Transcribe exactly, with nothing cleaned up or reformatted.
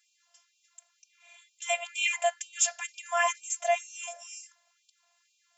Для меня это тоже поднимает настроение.